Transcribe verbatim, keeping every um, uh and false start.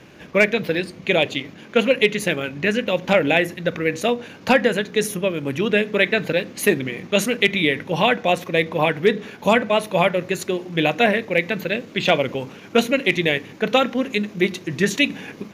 Correct answer is Karachi. Question eighty-seven. Desert of Thar lies in the province of Thar desert किस सूबा में मौजूद है? Correct answer है सिंध में. Question eighty-eight. Kohat pass connect Kohat with Kohat पास कोहाट और किसको मिलाता है? Correct answer है पेशावर को. Question eighty-nine. Kartarpur in which district